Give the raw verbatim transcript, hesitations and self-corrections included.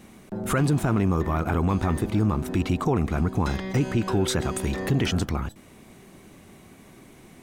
Friends and Family Mobile add on one pound fifty a month. B T calling plan required. eight p call setup fee. Conditions apply.